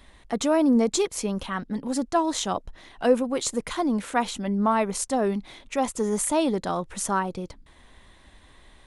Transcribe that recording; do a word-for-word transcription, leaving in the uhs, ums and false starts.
Adjoining the gypsy encampment was a doll shop, over which the cunning freshman Myra Stone, dressed as a sailor doll, presided.